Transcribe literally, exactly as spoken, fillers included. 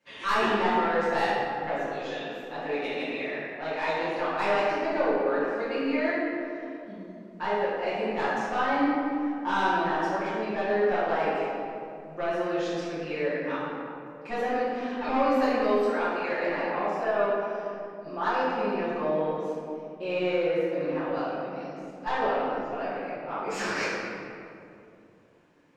I never set resolutions at the beginning of the year. Like, I just don't. I like to pick a word for the year. Mm-hmm. I th- I think that's fun, um, and that's worked for me better. But like resolutions for the year, no, because I'm I'm always setting goals throughout the year, and I also my opinion of goals is I mean I have a lot of opinions. I have a lot of opinions about everything, obviously.